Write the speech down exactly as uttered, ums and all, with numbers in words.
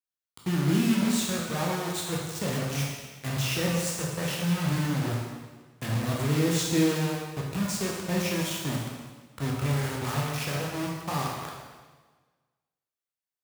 He weaves her flowers with sedge, and sheds the fashioning hue, and lovelier still, the pensive pleasure sweet, prepare my shadowy park.